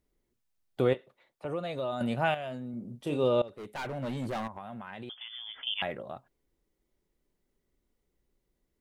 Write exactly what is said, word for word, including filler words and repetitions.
对，他说那个，你看这个给大众的印象好像马伊琍来着，